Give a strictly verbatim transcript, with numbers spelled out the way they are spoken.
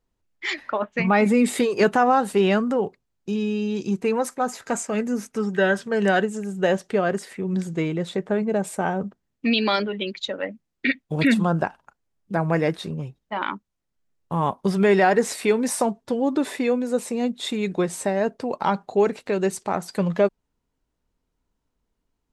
Com Mas certeza. enfim, eu tava vendo e, e tem umas classificações dos, dos dez melhores e dos dez piores filmes dele. Achei tão engraçado. Me manda o link, deixa eu ver. Vou te mandar. Dá uma olhadinha aí. Tá. Ó, os melhores filmes são tudo filmes assim antigos, exceto A Cor que Caiu do Espaço, que eu nunca